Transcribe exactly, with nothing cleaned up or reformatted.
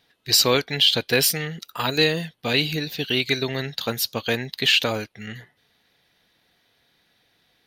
Wir sollten stattdessen alle Beihilferegelungen transparent gestalten.